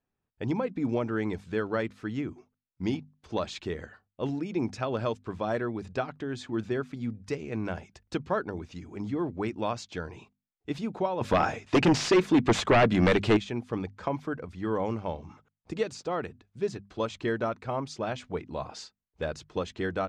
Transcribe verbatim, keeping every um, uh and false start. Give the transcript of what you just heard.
And you might be wondering if they're right for you. Meet PlushCare, a leading telehealth provider with doctors who are there for you day and night to partner with you in your weight loss journey. If you qualify, they can safely prescribe you medication from the comfort of your own home. To get started, visit plushcare.com slash weight loss. That's plushcare.com